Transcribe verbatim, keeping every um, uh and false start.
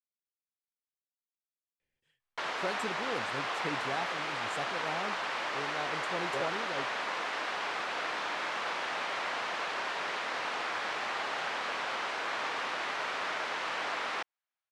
Credit to the Bruins. They, they drafted him in the second round in, uh, in twenty twenty. Yeah. Like,